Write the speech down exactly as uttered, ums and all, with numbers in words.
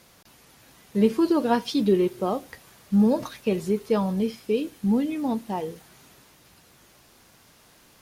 Les photographies de l'époque montrent qu'elles étaient en effet monumentales.